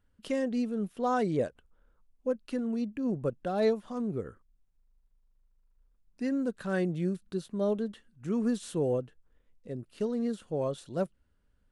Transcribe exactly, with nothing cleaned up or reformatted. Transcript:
We can't even fly yet. What can we do but die of hunger?" Then the kind youth dismounted, drew his sword, and killing his horse left